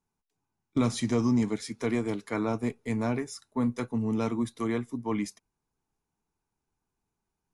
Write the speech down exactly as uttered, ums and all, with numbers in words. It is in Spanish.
La ciudad universitaria de Alcalá de Henares cuenta con un largo historial futbolístico.